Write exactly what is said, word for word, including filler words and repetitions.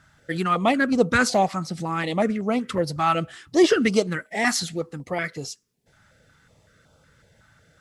You know, it might not be the best offensive line. It might be ranked towards the bottom, but they shouldn't be getting their asses whipped in practice